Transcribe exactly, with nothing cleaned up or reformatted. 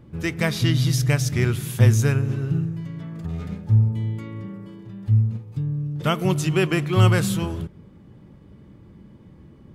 T'es caché jusqu'à ce qu'elle faisait. Tant qu'on petit bébé que l'enverso.